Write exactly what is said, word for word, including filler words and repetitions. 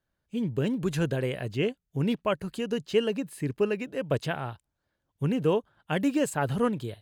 ᱤᱧ ᱵᱟᱹᱧ ᱵᱩᱡᱷᱟᱹᱣ ᱫᱟᱲᱮᱭᱟᱜᱼᱟ ᱡᱮ ᱩᱱᱤ ᱯᱟᱴᱷᱚᱠᱤᱭᱟᱹ ᱫᱚ ᱪᱮᱫ ᱞᱟᱹᱜᱤᱫ ᱥᱤᱨᱯᱟᱹ ᱞᱟᱹᱜᱤᱫ ᱮ ᱵᱟᱪᱷᱟᱜᱼᱟ ᱾ ᱩᱱᱤ ᱫᱚ ᱟᱹᱰᱤᱜᱮ ᱥᱟᱫᱷᱟᱨᱚᱱ ᱜᱮᱭᱟᱭ ᱾